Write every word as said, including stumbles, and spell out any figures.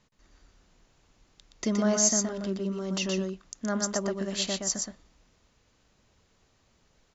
Ты моя самая любимая, Джой. Нам с тобой прощаться.